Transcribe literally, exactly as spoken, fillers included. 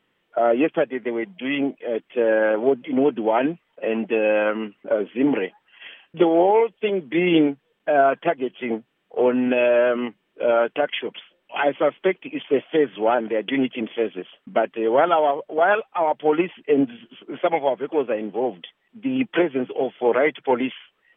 Uh, yesterday they were doing at uh, Ward, in Ward one and um, uh, Zimre. The whole thing being uh, targeting on um, uh, tuck shops. I suspect it's a phase one. They are doing it in phases. But uh, while our while our police and some of our vehicles are involved, the presence of uh, riot police